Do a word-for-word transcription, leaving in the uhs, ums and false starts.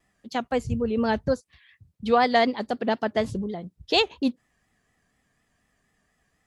capai seribu lima ratus jualan atau pendapatan sebulan. Okay.